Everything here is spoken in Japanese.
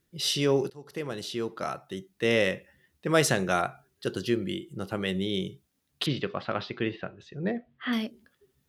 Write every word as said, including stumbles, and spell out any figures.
しよう、トークテーマにしようかって言って、で、舞さんがちょっと準備のために記事とか探してくれてたんですよね。はい。